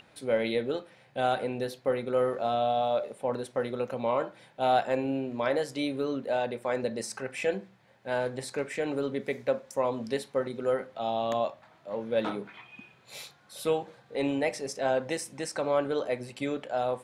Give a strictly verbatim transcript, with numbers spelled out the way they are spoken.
variable uh, in this particular uh, for this particular command, uh, and minus d will uh, define the description. Uh, description will be picked up from this particular uh, uh, value. So in next uh, this this command will execute uh,